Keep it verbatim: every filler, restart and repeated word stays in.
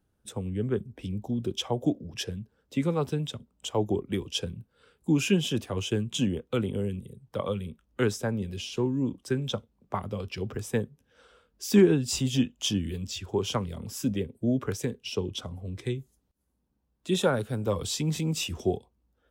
从原本评估的超过五成提高到增长超过六成，故顺势调升智原二零二二年到二零二三年的收入增长 百分之八到九。四月二十七日，智原期货上扬 百分之四点五五， 收长红 K。接下来看到新兴期货，